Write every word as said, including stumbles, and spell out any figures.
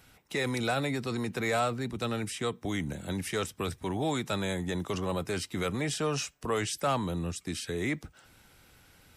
Και μιλάνε για το Δημητριάδη που ήταν ανιψιό, που είναι ανιψιός του Πρωθυπουργού, ήταν γενικός γραμματέας της κυβερνήσεως, προϊστάμενος της ΕΥΠ.